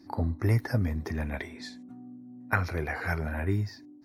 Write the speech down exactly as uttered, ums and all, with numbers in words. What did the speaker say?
completamente la nariz. Al relajar la nariz,